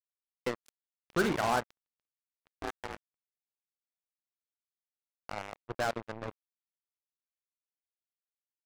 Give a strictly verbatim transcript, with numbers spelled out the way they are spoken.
pretty odd uh, without even making